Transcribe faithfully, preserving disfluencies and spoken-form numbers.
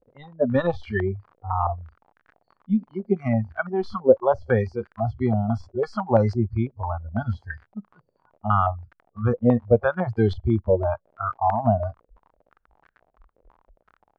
in the ministry, um, you you can hand. I mean, there's some. Let's face it. Let's be honest. There's some lazy people in the ministry. um, but in, but then there's there's people that are all in it,